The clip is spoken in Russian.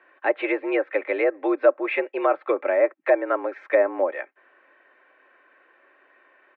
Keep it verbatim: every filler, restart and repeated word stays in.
А через несколько лет будет запущен и морской проект «Каменномысское море».